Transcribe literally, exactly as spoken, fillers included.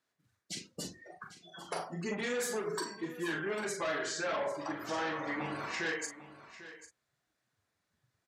You can do this with, if you're doing this by yourself, you can find unique tricks.